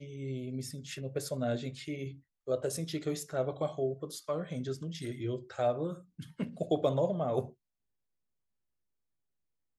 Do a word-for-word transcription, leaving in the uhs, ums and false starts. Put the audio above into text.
e me senti no personagem que eu até senti que eu estava com a roupa dos Power Rangers no dia. E eu tava com roupa normal.